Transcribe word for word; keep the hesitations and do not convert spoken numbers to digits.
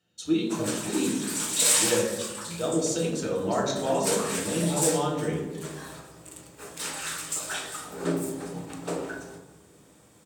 Suite complete with double sinks and a large closet and main level laundry.